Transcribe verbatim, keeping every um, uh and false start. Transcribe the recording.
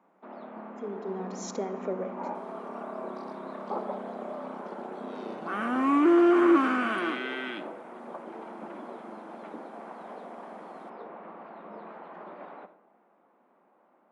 They do not stand for it.